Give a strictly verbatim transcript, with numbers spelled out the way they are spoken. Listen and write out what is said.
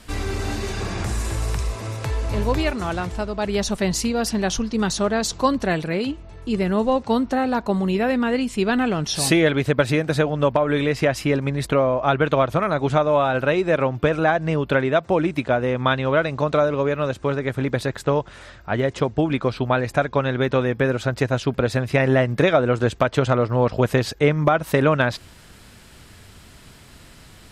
El Gobierno ha lanzado varias ofensivas en las últimas horas contra el Rey y de nuevo contra la Comunidad de Madrid. Iván Alonso. Sí, el vicepresidente segundo Pablo Iglesias y el ministro Alberto Garzón han acusado al Rey de romper la neutralidad política, de maniobrar en contra del Gobierno después de que Felipe sexto haya hecho público su malestar con el veto de Pedro Sánchez a su presencia en la entrega de los despachos a los nuevos jueces en Barcelona.